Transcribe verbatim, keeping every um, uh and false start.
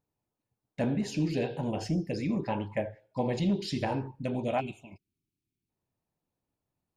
També s'usa en la síntesi orgànica com agent oxidant de moderada força.